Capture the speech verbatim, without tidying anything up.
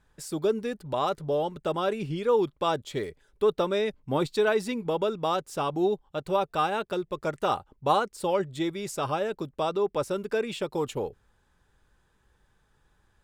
સુગંધિત બાથ બોમ્બ તમારી હીરો ઉત્પાદ છે, તો તમે મોઇશ્ચરાઇઝિંગ બબલ બાથ સાબુ અથવા કાયાકલ્પ કરતા બાથ સોલ્ટ જેવી સહાયક ઉત્પાદો પસંદ કરી શકો છો.